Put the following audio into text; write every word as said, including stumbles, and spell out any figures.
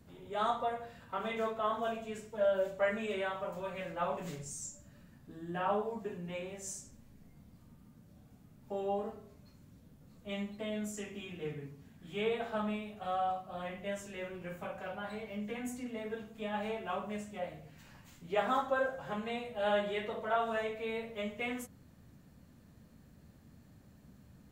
यहाँ पर हमें जो काम वाली चीज पढ़नी है यहाँ पर वो है लाउडनेस, लाउडनेस और इंटेंसिटी लेवल। ये हमें इंटेंस लेवल रेफर करना है। इंटेंसिटी लेवल क्या है, लाउडनेस क्या है। यहाँ पर हमने uh, ये तो पढ़ा हुआ है कि इंटेंस